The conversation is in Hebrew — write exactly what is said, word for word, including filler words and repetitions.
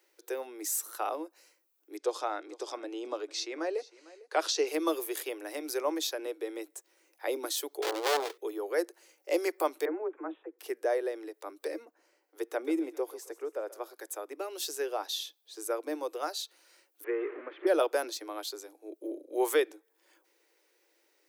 יותר מסחר, מתוך, ה, מתוך המניעים הרגשיים האלה, כך שהם מרוויחים, להם זה לא משנה באמת האם השוק עולה או יורד, הם יפמפמו את מה שכדאי להם לפמפם, ותמיד מתוך הסתכלות על הטווח הקצר. דיברנו שזה רעש, שזה הרבה מאוד רעש, והוא משפיע על הרבה אנשים הרעש הזה, הוא, הוא, הוא עובד.